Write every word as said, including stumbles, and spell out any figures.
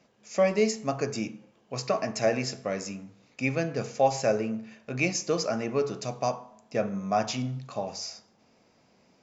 Friday's market dip was not entirely surprising, given the forced selling against those unable to top up their margin calls.